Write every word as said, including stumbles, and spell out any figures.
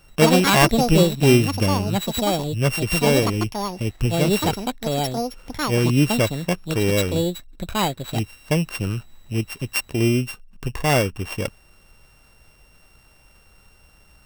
Any applicant is then necessarily a possessor or use of software, a function which excludes proprietorship.